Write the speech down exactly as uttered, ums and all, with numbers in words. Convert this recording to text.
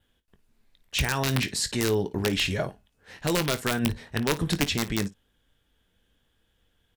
Challenge skill ratio. Hello, my friend, and welcome to the Champions